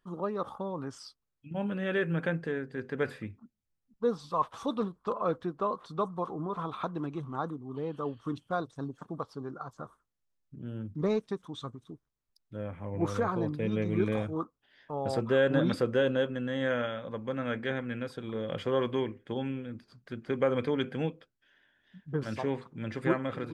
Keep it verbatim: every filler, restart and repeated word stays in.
صغير خالص. المهم ان هي لقيت مكان ت- ت- تبات فيه. بالظبط، فضلت ت- تد- تدبر امورها لحد ما جه ميعاد الولاده، وبالفعل خلفته بس للاسف مم. ماتت وسابته. لا حول ولا قوة وفعلا إلا يجي بالله. يدخل. ما اه صدقنا ما وي... صدقنا يا ابني ان هي ربنا نجاها من الناس الاشرار دول، تقوم ت- ت- بعد ما تولد تموت. ما بالظبط. نشوف ما نشوف يا و... عم اخرة